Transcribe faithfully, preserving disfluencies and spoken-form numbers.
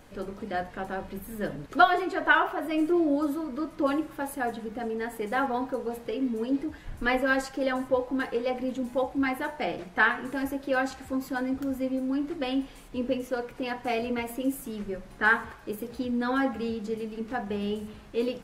todo o cuidado que ela tava precisando. Bom, gente, eu tava fazendo o uso do tônico facial de vitamina C da Avon, que eu gostei muito, mas eu acho que ele é um pouco, ele agride um pouco mais a pele, tá? Então esse aqui eu acho que funciona inclusive muito bem em pessoa que tem a pele mais sensível, tá? Esse aqui não agride, ele limpa bem, ele